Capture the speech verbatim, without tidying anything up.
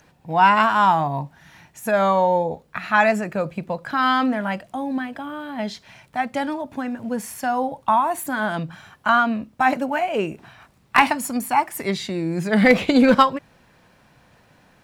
Wow. So how does it go? People come, they're like, oh my gosh, that dental appointment was so awesome. Um, by the way, I have some sex issues, or can you help me?